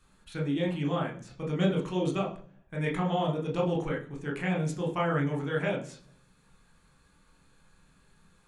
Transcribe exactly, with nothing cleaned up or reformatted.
said the Yankee lines, but the men have closed up, and they come on at the double quick with their cannons still firing over their heads.